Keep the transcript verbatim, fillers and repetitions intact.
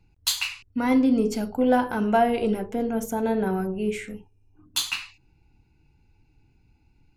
Mahindi ni chakula ambayo inapendwa sana na Wagishu.